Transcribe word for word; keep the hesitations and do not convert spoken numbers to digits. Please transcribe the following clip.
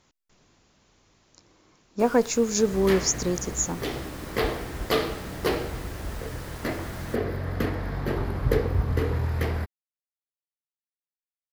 я хочу вживую встретиться